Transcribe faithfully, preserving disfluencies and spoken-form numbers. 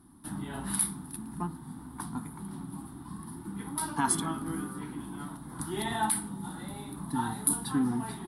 Yeah. Fun. Okay. Pastor. Yeah. Two, two.